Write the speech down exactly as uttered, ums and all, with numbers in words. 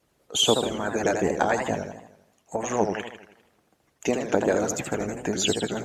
sobre madera de haya o roble. Tiene talladas diferentes referencias